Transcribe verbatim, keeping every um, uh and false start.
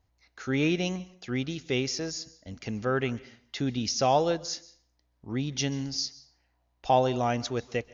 creating three D faces and converting two D solids, regions, polylines with thick